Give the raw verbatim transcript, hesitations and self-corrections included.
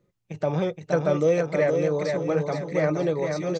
estamos, estamos tratando de crear negocios, bueno, estamos creando negocios